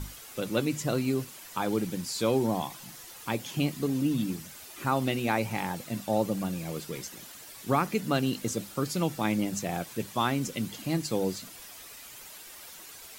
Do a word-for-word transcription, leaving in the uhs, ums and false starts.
But let me tell you, I would have been so wrong. I can't believe how many I had and all the money I was wasting. Rocket Money is a personal finance app that finds and cancels